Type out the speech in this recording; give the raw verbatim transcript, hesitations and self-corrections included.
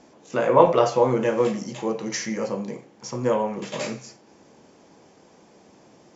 it's like one plus one will never be equal to three or something something along those lines